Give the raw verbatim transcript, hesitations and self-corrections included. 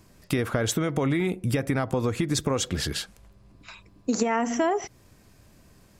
Και ευχαριστούμε πολύ για την αποδοχή της πρόσκλησης. Γεια σας.